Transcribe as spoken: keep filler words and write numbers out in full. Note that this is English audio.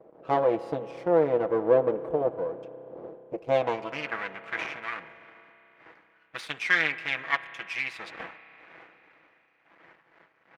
how a centurion of a Roman cohort became a leader in the Christian army. The centurion came up to Jesus